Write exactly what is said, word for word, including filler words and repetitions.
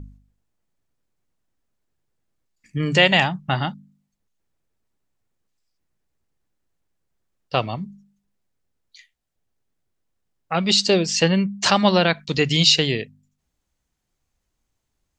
D N A. Aha, tamam. Abi işte senin tam olarak bu dediğin şeyi